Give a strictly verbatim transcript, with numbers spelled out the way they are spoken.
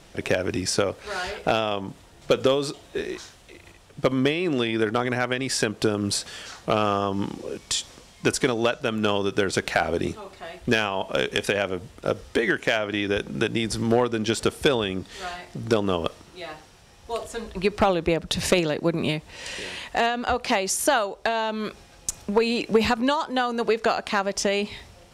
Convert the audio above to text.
a cavity. So, right. um, but those, but mainly they're not going to have any symptoms um, t that's going to let them know that there's a cavity. Okay. Now, if they have a, a bigger cavity that, that needs more than just a filling, right. they'll know it. Yeah. Well, some, you'd probably be able to feel it, wouldn't you? Yeah. Um, okay, so um, we, we have not known that we've got a cavity